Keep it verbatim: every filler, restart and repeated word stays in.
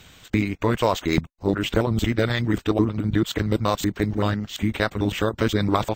B. Poitoski, oder stellen Sie den Angriff der Lulenden Dutzken mit Nazi-Pinguin, Ski Capital Sharpes in Rafa.